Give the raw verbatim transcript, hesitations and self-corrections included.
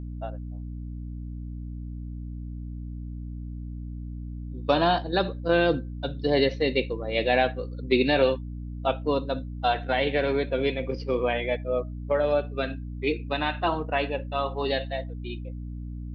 रहता हूँ। बना मतलब अ, अब जो है जैसे देखो भाई, अगर आप बिगनर हो तो आपको मतलब ट्राई करोगे तभी ना कुछ हो पाएगा, तो अब थोड़ा बहुत बन, बनाता हूँ, ट्राई करता हूँ, हो जाता है तो ठीक है।